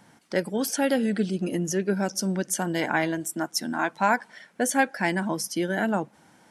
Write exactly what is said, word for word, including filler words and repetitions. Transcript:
Der Großteil der hügeligen Insel gehört zum Whitsunday-Islands-Nationalpark, weshalb keine Haustiere erlaubt sind.